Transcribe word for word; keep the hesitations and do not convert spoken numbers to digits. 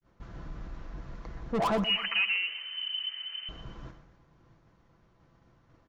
Уходи.